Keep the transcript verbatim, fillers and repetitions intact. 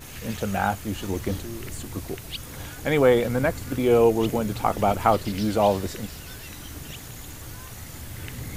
into math, you should look into. It's super cool. Anyway, in the next video, we're going to talk about how to use all of this